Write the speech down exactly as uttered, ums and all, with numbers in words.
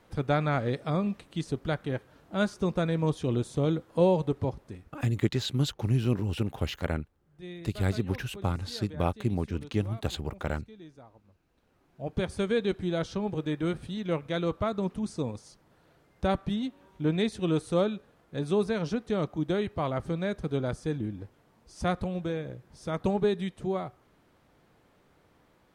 Tridana et Ankh qui se plaquèrent instantanément sur le sol, hors de portée. Ani gëtis maz kunu zon rozun khosh karan. Tikyazi bہ چھُس پانس سۭتۍ باقٕے موجودگین ہُنٛد تصور کران. On percevait depuis la chambre des deux filles leur galopade dans tous sens. Tapies, le nez sur le sol, elles osèrent jeter un coup d'œil par la fenêtre de la cellule. Ça tombait, ça tombait du toit.